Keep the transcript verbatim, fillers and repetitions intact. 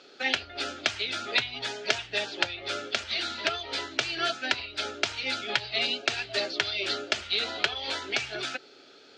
If you ain't got that swing, it don't mean a thing. If you ain't got that swing, it don't mean a thing.